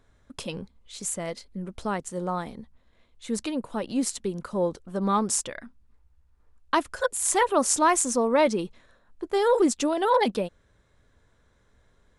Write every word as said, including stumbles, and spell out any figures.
King, she said in reply to the lion. She was getting quite used to being called the monster. I've cut several slices already, but they always join on again.